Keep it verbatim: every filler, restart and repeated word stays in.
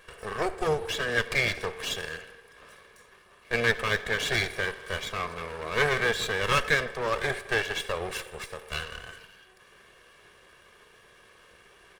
rukoukseen ja kiitokseen. Ennen kaikkea siitä, että saamme olla yhdessä ja rakentua yhteisestä uskosta tänään.